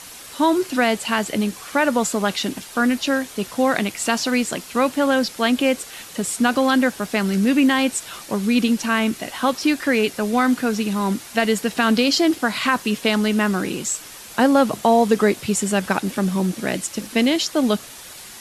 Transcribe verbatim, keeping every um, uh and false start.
Home Threads has an incredible selection of furniture, decor, and accessories like throw pillows, blankets, to snuggle under for family movie nights or reading time that helps you create the warm, cozy home that is the foundation for happy family memories. I love all the great pieces I've gotten from Home Threads to finish the look